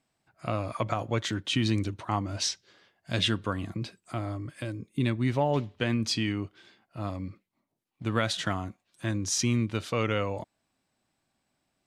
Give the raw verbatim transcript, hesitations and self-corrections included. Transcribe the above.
uh, about what you're choosing to promise as your brand. Um, and, you know, we've all been to um, the restaurant and seen the photo